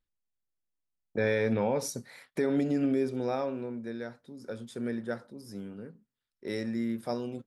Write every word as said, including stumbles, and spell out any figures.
É, nossa, tem um menino mesmo lá, o nome dele é Arthur, a gente chama ele de Arthurzinho, né? Ele falando